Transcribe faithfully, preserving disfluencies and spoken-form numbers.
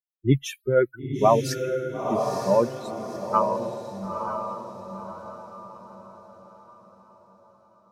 Lichtenberg Kowalski is the largest town in the county.